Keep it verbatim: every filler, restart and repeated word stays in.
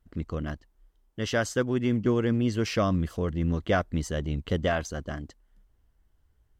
می کند. نشسته بودیم دور میز و شام می خوردیم و گپ می زدیم که در زدند.